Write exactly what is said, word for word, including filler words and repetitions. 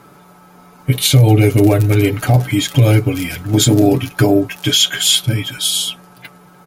It sold over one million copies globally and was awarded gold disc status.